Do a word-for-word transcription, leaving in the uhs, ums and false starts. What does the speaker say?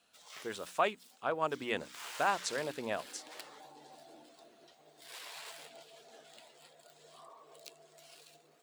If there's a fight, I want to be in it. Bats or anything else.